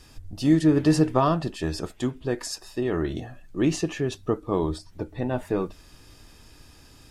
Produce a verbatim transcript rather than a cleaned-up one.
Due to the disadvantages of duplex theory, researchers proposed the pinna-filled